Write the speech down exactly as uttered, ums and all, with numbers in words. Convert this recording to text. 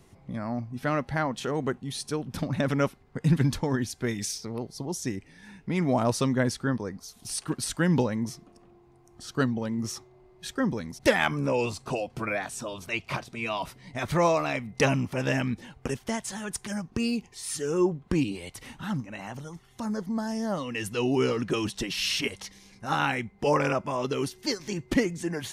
You know, you found a pouch, oh, but you still don't have enough inventory space, so we'll, so we'll see. Meanwhile, some guy scrimblings, scr scrimblings, scrimblings, scrimblings. Damn those corporate assholes, they cut me off, after all I've done for them. But if that's how it's gonna be, so be it. I'm gonna have a little fun of my own as the world goes to shit. I boarded up all those filthy pigs in a